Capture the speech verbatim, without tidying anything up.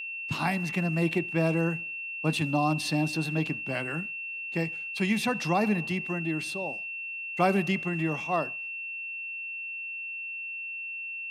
Time's going to make it better. Bunch of nonsense doesn't make it better. Okay? So you start driving it deeper into your soul, driving it deeper into your heart.